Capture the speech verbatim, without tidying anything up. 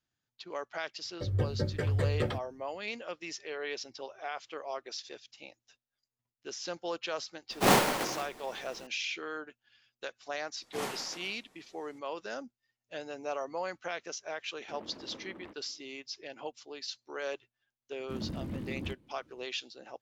to our practices was to delay our mowing of these areas until after August fifteenth. This simple adjustment to the mowing cycle has ensured that plants go to seed before we mow them, and then that our mowing practice actually helps distribute the seeds and hopefully spread those um, endangered populations and help